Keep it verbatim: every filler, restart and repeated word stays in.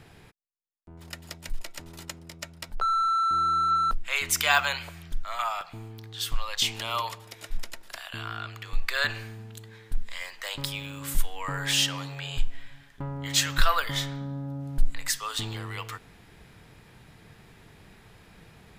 Hey, it's Gavin. Uh, just want to let you know that uh, I'm doing good, and thank you for showing me your true colors and exposing your real personality.